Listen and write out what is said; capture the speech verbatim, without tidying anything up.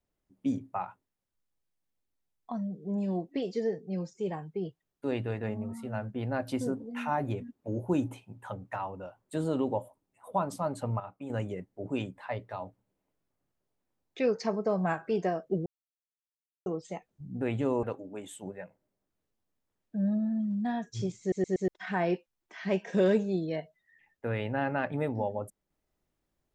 币吧。哦，纽币就是纽西兰币。对对对，纽西兰币，那其实它也不会挺很高的，就是如果换算成马币呢，也不会太高，就差不多马币的五数下。对，就的五位数这样。嗯，那其实是还还可以耶。对，那那因为我我